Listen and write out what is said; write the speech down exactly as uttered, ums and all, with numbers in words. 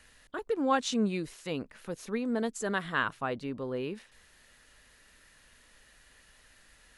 I've been watching you think for three minutes and a half, I do believe.